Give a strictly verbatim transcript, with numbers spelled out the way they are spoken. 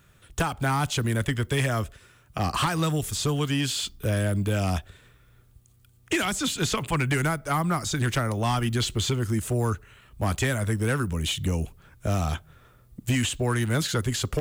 top notch. I mean, I think that they have uh, high level facilities, and uh, you know, it's just it's something fun to do. Not, I'm not sitting here trying to lobby just specifically for Montana. I think that everybody should go uh, view sporting events because I think support.